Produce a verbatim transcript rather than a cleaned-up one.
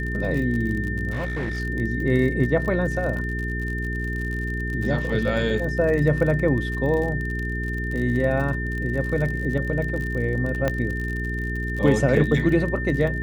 Y no, pues eh, ella fue lanzada. Ella, ella, fue la de... lanzada, ella fue la que buscó. Ella, ella fue la que, ella fue la que fue más rápido. Pues okay. A ver, fue curioso porque ella,